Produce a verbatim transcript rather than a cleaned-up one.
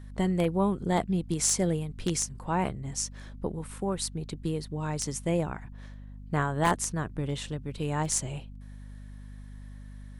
Then they won't let me be silly in peace and quietness, but will force me to be as wise as they are. Now that's not British liberty, I say.